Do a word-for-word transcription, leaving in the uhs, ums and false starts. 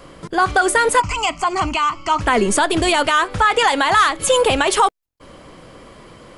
樂道三七聽日震撼價，各大連鎖店都有㗎，快啲嚟買啦，千祈咪錯。